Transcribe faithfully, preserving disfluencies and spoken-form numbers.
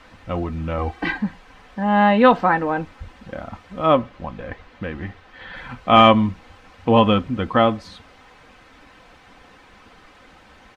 I wouldn't know. uh, you'll find one. Yeah, uh, one day, maybe. Um, well, the, the crowd's